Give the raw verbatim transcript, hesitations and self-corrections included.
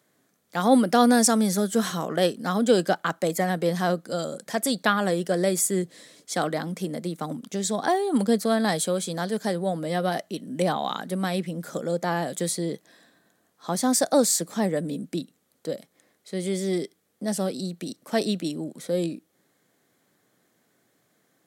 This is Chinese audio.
然后我们到那上面的时候就好累，然后就有一个阿伯在那边，他有个他自己搭了一个类似小凉亭的地方，我们就说哎，我们可以坐在那里休息，然后就开始问我们要不要饮料啊，就卖一瓶可乐，大概就是好像是二十块人民币，对，所以就是那时候一比快一比五，所以